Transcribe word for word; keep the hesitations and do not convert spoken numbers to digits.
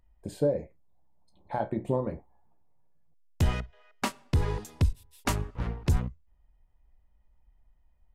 to say. Happy plumbing.